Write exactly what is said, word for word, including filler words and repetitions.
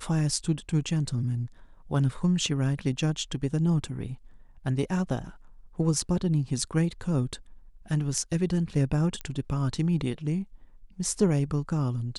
fire stood two gentlemen, one of whom she rightly judged to be the notary, and the other, who was buttoning his great coat, and was evidently about to depart immediately, Mister Abel Garland.